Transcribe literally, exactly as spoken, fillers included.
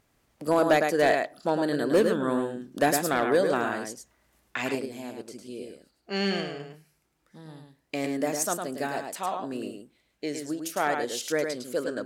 going back to that moment in the living room, that's when I realized I didn't have it to give. Mm. Mm. And that's something God taught me, is we try to stretch and fill in the